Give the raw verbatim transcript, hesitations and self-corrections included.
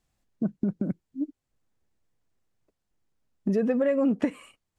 Yo te pregunté.